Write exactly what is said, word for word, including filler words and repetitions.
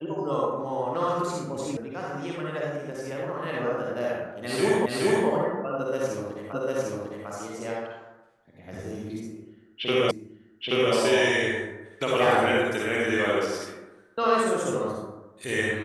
alumno, como no, esto es imposible, aplicás de diez maneras distintas y de alguna manera lo va a entender. En algún, en algún momento va a entender si vos tenés, va a entender si vos tenés paciencia, que a veces es difícil. Yo lo, yo lo pasé, no, para tener, tener que llevar eso. No, eso, eso no. Eh,